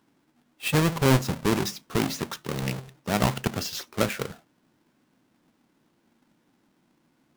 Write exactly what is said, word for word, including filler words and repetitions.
She recalls a Buddhist priest explaining that octopus's pleasure.